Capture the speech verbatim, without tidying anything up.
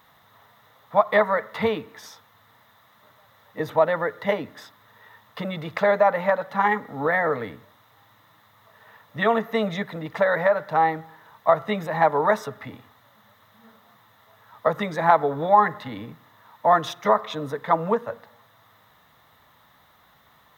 Whatever it takes is whatever it takes. Can you declare that ahead of time? Rarely. The only things you can declare ahead of time are things that have a recipe, or things that have a warranty, or instructions that come with it.